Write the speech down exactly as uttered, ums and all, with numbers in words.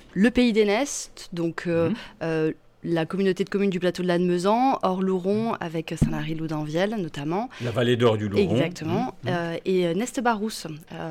Le Pays d'Enest, donc euh, mmh. euh, la communauté de communes du plateau de Lannemezan, Orlouron avec Saint-Lary-Loudainvielle notamment. La vallée d'Or du Louron. Exactement. Mmh. Euh, et Neste-Barousse. Euh,